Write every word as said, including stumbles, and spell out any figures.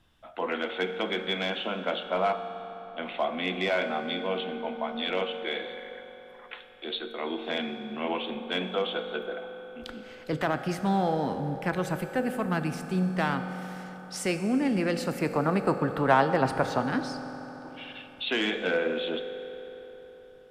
por el efecto que tiene eso en cascada en familia, en amigos, en compañeros, que, que se traduce en nuevos intentos, etcétera. ¿El tabaquismo, Carlos, afecta de forma distinta según el nivel socioeconómico y cultural de las personas? Sí, eh,